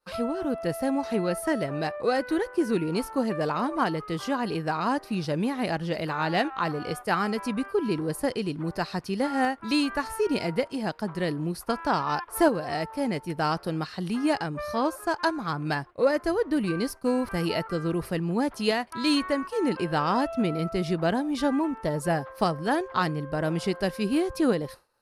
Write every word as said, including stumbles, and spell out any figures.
حوار التسامح والسلام. وتركز اليونسكو هذا العام على تشجيع الإذاعات في جميع أرجاء العالم على الاستعانة بكل الوسائل المتاحة لها لتحسين أدائها قدر المستطاع، سواء كانت إذاعات محلية أم خاصة أم عامة. وتود اليونسكو تهيئة الظروف المواتية لتمكين الإذاعات من إنتاج برامج ممتازة، فضلاً عن البرامج الترفيهية والإخبارية.